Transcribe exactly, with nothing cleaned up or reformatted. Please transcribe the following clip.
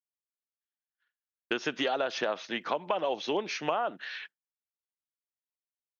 Das sind die Allerschärfsten. Wie kommt man auf so 'n Schmarrn?